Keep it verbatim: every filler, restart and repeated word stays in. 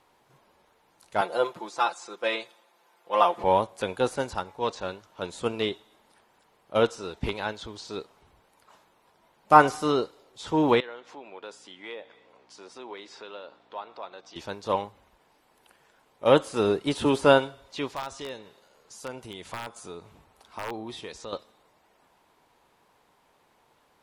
感恩菩萨慈悲，我老婆整个生产过程很顺利，儿子平安出世。但是初为人父母的喜悦只是维持了短短的几分钟。儿子一出生就发现身体发紫，毫无血色。